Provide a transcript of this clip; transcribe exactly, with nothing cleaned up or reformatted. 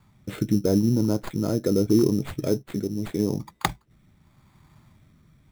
für die Berliner Nationalgalerie und das Leipziger Museum.